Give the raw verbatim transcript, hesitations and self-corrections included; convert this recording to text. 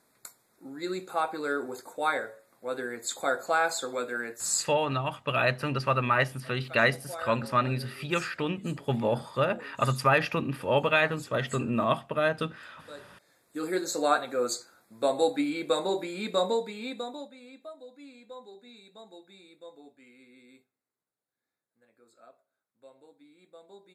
really popular with choir, whether it's choir class or whether it's Vor- und Nachbereitung, das war dann meistens völlig geisteskrank. Das waren irgendwie so vier Stunden pro Woche, also zwei Stunden Vorbereitung, zwei Stunden Nachbereitung. You'll hear this a lot and it goes bumblebee, bumblebee, bumblebee, bumblebee, bumblebee, bumblebee, bumblebee, bumblebee. And then it goes up, bumblebee, bumblebee.